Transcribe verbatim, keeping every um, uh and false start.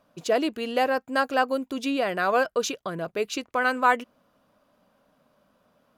म्हज्या लिपिल्ल्या रत्नांक लागून तुजी येणावळ अशी अनपेक्षीतपणान वाडली?